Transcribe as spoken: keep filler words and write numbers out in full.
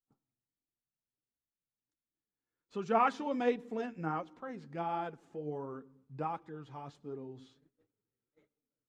So Joshua made flint knives. Praise God for doctors, hospitals,